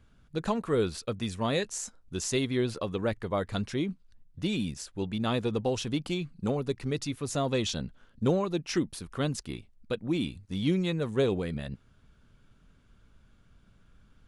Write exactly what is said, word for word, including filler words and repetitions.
The conquerors of these riots, the saviors of the wreck of our country, these will be neither the Bolsheviki, nor the Committee for Salvation, nor the troops of Kerensky, but we, the Union of Railwaymen.